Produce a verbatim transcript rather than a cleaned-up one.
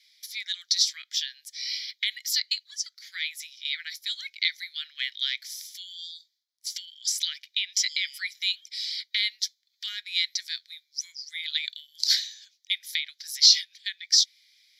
a few little disruptions. And so it was a crazy year, and I feel like everyone went like full force, like into everything. And by the end of it, we were really all in fetal position and extreme.